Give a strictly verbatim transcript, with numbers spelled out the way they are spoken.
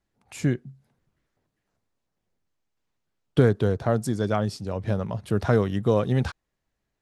去，对对，他是自己在家里洗胶片的嘛，就是他有一个，因为他